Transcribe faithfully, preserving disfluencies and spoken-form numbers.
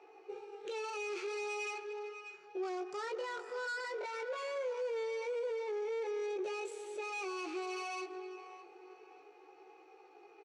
وقد خاب من